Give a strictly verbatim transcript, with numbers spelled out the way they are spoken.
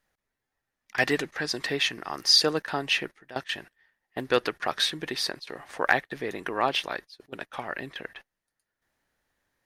I did a presentation on silicon chip production and built a proximity sensor for activating garage lights when a car entered.